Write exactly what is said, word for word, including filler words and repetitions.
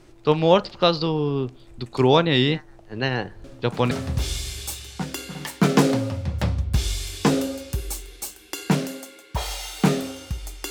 Tô morto por causa do, do Crone aí. Né? Japonês.